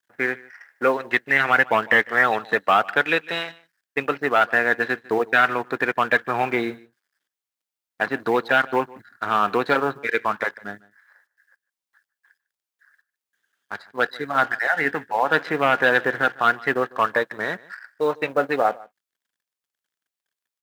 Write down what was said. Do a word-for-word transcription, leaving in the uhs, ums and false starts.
फिर लोग जितने हमारे कॉन्टैक्ट में हैं उनसे बात कर लेते हैं। सिंपल सी बात है, अगर जैसे दो चार लोग तो तेरे कॉन्टैक्ट में होंगे ही। ऐसे दो चार दोस्त हाँ, दो चार दोस्त मेरे कॉन्टैक्ट में हैं। अच्छा, तो अच्छी बात है यार, ये तो बहुत अच्छी बात है अगर तेरे साथ पाँच छह दोस्त कॉन्टैक्ट में हैं, तो सिंपल सी बात